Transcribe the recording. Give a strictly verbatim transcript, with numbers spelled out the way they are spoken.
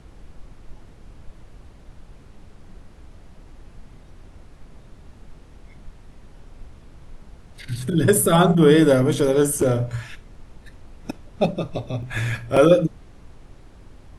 لسه عنده ايه ده يا باشا؟ ده لسه.